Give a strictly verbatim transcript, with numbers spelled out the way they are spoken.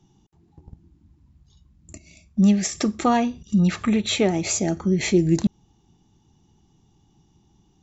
Не выступай и не включай всякую фигню.